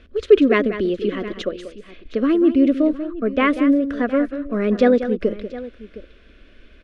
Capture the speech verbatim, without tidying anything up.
Which would you rather be if you had the choice? Divinely beautiful, or dazzlingly clever, or angelically good?